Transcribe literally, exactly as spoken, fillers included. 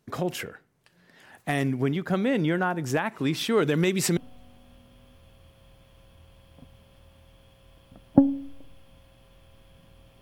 culture. And when you come in, you're not exactly sure. There may be some...